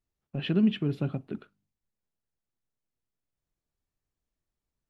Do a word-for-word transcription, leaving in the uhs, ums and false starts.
Yaşadın mı hiç böyle sakatlık?